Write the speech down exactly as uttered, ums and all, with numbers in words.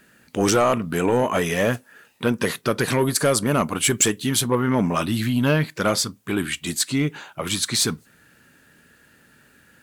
pořád bylo a je ten te- ta technologická změna, protože předtím se bavíme o mladých vínech, která se pily vždycky a vždycky se